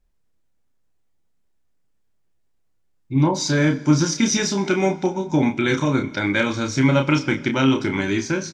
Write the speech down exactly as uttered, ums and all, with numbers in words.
No sé, pues es que sí es un tema un poco complejo de entender, o sea, sí me da perspectiva lo que me dices,